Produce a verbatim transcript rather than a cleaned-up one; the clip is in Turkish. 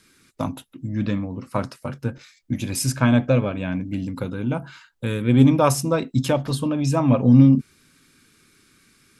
tut, Udemy olur, farklı farklı ücretsiz kaynaklar var yani bildiğim kadarıyla. Ee, ve benim de aslında iki hafta sonra vizem var. Onun